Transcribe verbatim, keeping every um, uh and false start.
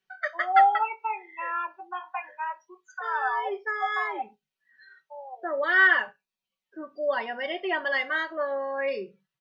โอ๊ยแต่งงานกำลังแต่งงานชุดขาวใช่แต่ว่าคือกลัวยังไม่ได้เตรียมอะไรมากเลย